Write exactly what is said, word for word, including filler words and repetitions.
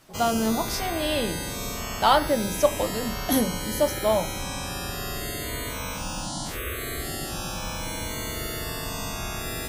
나는 확신이 나한테는 있었거든. 있었어.